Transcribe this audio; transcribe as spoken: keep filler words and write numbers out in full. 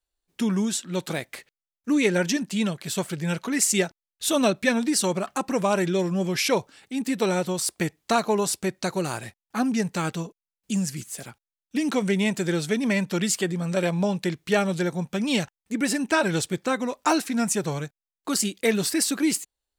Toulouse-Lautrec. Lui e l'argentino, che soffre di narcolessia, sono al piano di sopra a provare il loro nuovo show, intitolato Spettacolo Spettacolare, ambientato in Svizzera. L'inconveniente dello svenimento rischia di mandare a monte il piano della compagnia di presentare lo spettacolo al finanziatore. Così è lo stesso Christie